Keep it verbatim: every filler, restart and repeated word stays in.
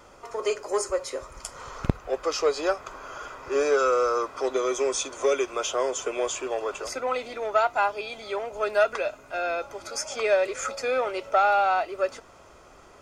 Pour des grosses voitures. On peut choisir. Et euh, pour des raisons aussi de vol et de machin, on se fait moins suivre en voiture. Selon les villes où on va, Paris, Lyon, Grenoble, euh, pour tout ce qui est euh, les footeux, on n'est pas les voitures.